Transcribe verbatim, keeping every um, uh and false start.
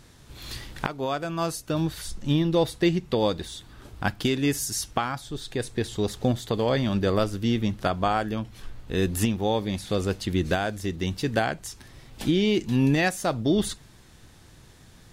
Agora nós estamos indo aos territórios, aqueles espaços que as pessoas constroem, onde elas vivem, trabalham, eh, desenvolvem suas atividades e identidades, e nessa busca